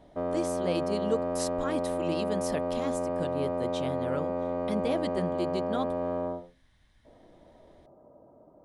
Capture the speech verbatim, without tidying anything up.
This lady looked spitefully, even sarcastically at the general, and evidently did not